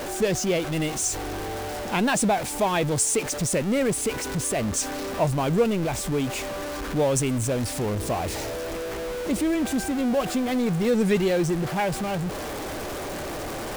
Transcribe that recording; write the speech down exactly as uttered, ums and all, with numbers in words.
thirty-eight minutes, and that's about five or six percent, nearer six percent of my running last week was in zones four and five. If you're interested in watching any of the other videos in the Paris Marathon,